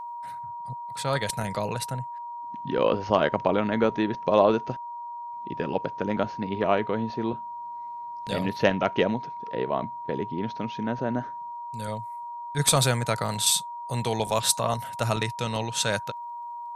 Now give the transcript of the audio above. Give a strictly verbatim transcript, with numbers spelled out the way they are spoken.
Onko se oikeasti näin kallista? Niin? Joo, se saa aika paljon negatiivista palautetta. Itse lopettelin kanssa niihin aikoihin silloin. Joo. En nyt sen takia, mutta ei vaan peli kiinnostanut sinänsä enää. Joo. Yksi asia, mitä kans on tullut vastaan tähän liittyen on ollut se, että